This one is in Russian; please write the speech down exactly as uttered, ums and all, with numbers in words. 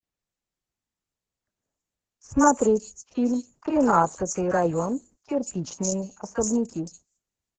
Смотреть фильм «Тринадцатый район. Кирпичные особняки».